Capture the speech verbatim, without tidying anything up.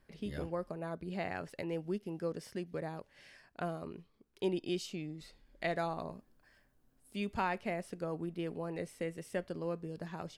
He yeah. can work on our behalf, and then we can go to sleep without um, any issues at all. A few podcasts ago, we did one that says, except the Lord build a house,